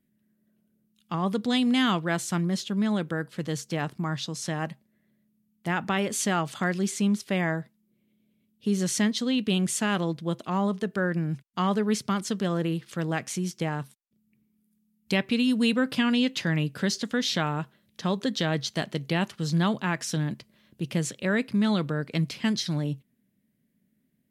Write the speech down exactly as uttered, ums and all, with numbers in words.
All the blame now rests on Mister Milleberg for this death, Marshall said. That by itself hardly seems fair. He's essentially being saddled with all of the burden, all the responsibility for Lexi's death. Deputy Weber County Attorney Christopher Shaw told the judge that the death was no accident because Eric Milleberg intentionally